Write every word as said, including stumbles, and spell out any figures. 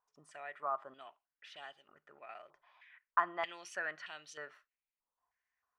and so I'd rather not share them with the world. And then also in terms of